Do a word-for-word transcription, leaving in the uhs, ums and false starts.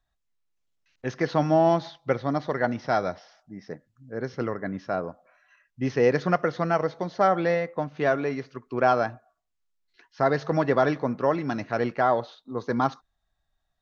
Es que somos personas organizadas, dice. Eres el organizado. Dice, eres una persona responsable, confiable y estructurada. Sabes cómo llevar el control y manejar el caos. Los demás